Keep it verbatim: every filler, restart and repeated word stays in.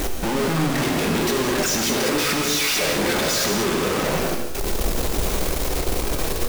Oben in der Mitte lässt sich im Fluss steigen das Gewölbe.